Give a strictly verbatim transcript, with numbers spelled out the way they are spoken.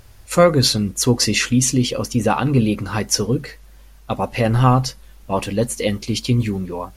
Ferguson zog sich schließlich aus dieser Angelegenheit zurück, aber Panhard baute letztendlich den Junior.